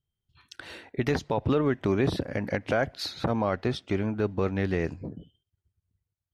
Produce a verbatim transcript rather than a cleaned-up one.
It is popular with tourists and attracts some artists during the Berlinale.